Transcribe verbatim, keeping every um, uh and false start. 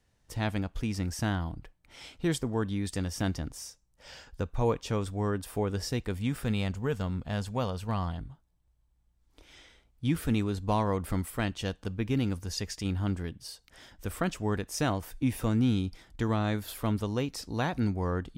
to having a pleasing sound. Here's the word used in a sentence. The poet chose words for the sake of euphony and rhythm as well as rhyme. Euphony was borrowed from French at the beginning of the sixteen hundreds. The French word itself, euphonie, derives from the late Latin word